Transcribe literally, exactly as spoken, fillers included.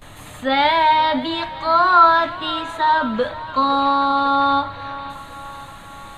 Sabiqati sabqa.